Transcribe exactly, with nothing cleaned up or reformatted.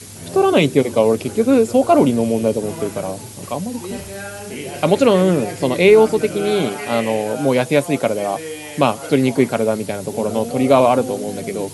太らないっていうよりか俺結局総カロリーの問題と思ってるから、なんかあんまりあもちろんその栄養素的にあのもう痩せやすい体がまあ太りにくい体みたいなところのトリガーはあると思うんだけど、